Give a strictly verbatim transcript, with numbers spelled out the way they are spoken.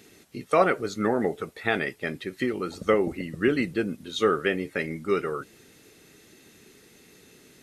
He thought it was normal to panic and to feel as though he really didn't deserve anything good or